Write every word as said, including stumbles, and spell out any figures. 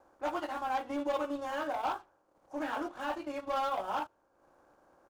แล้วคุณจะทำอะไรดีมเวิร์มันมีงานเหรอคุณไปหาลูกค้าที่ดีมเวิร์เหรอ